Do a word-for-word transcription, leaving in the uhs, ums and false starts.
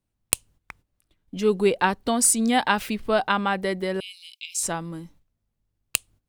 Dzogoe atɔ̃ si nye afi ƒe amadede la le asame.